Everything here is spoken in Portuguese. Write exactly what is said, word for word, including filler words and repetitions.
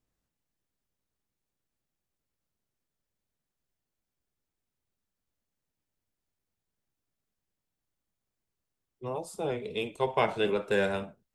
Nossa, em qual parte da Inglaterra?